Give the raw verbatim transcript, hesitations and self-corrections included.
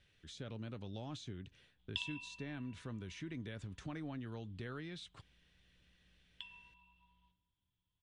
settlement of a lawsuit. The suit stemmed from the shooting death of twenty-one-year-old Darius